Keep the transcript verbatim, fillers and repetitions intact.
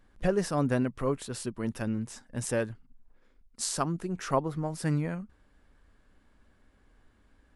Pelisson then approached the superintendent and said, "Something troubles Monseigneur."